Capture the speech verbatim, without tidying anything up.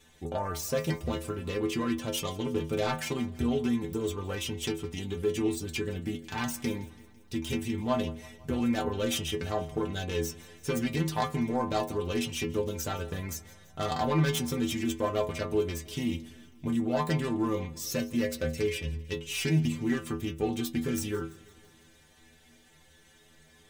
Our second point for today, which you already touched on a little bit, but actually building those relationships with the individuals that you're going to be asking to give you money, building that relationship and how important that is. So as we begin talking more about the relationship building side of things, uh, I want to mention something that you just brought up, which I believe is key. When you walk into a room, set the expectation. It shouldn't be weird for people just because you're